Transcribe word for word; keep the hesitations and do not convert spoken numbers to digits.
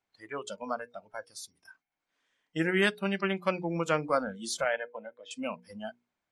데려오자고 말했다고 밝혔습니다. 이를 위해 토니 블링컨 국무장관을 이스라엘에 보낼 것이며